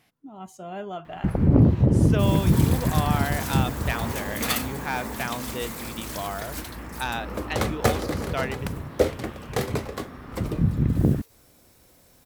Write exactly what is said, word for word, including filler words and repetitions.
Awesome. I love that. So you are a founder, and you have founded Beauty Bar, uh, and you also started with